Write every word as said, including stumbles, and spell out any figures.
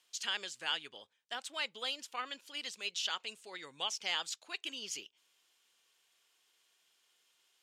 Time is valuable. That's why Blaine's Farm and Fleet has made shopping for your must-haves quick and easy.